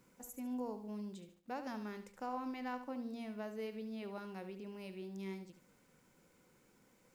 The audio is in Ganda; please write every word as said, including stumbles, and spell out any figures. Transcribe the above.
Abasinga obungi bagamba nti kawoomerako nnyo enva z'ebinyeebwa nga birimu ebyennyanja.